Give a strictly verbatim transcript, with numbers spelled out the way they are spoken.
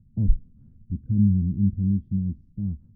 of becoming an international star.